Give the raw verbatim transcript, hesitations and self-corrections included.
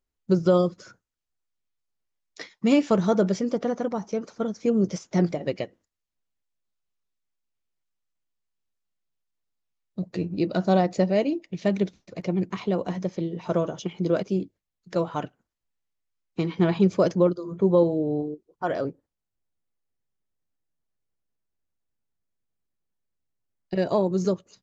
بالظبط. ما هي فرهضه، بس انت تلات اربع ايام تفرهد فيهم وتستمتع بجد. اوكي، يبقى طلعت سفاري الفجر بتبقى كمان احلى واهدى في الحراره، عشان احنا دلوقتي الجو حر. يعني احنا رايحين في وقت برضه رطوبه وحر قوي. اه، آه، بالظبط.